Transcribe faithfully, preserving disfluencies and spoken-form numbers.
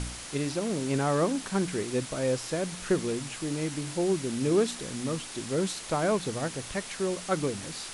It is only in our own country that by a sad privilege we may behold the newest and most diverse styles of architectural ugliness